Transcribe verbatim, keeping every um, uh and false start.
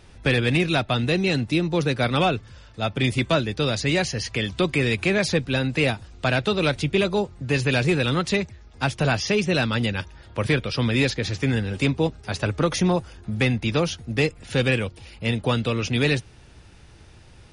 prevenir la pandemia en tiempos de carnaval. La principal de todas ellas es que el toque de queda se plantea para todo el archipiélago desde las diez de la noche hasta las seis de la mañana. Por cierto, son medidas que se extienden en el tiempo hasta el próximo veintidós de febrero. En cuanto a los niveles